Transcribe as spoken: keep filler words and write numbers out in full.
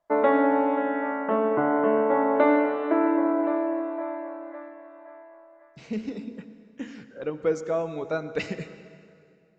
Era un pescado mutante.